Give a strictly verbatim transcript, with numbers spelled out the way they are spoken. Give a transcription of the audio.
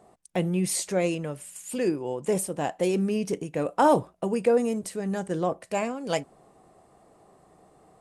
a new strain of flu or this or that, they immediately go, oh, are we going into another lockdown? Like,